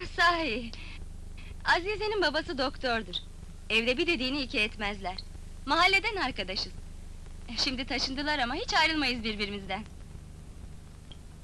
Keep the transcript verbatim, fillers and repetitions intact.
Sahi, Azize'nin babası doktordur. Evde bir dediğini iki etmezler. Mahalleden arkadaşız. Şimdi taşındılar ama hiç ayrılmayız birbirimizden.